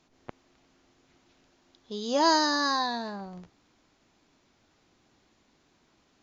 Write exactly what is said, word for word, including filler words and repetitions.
я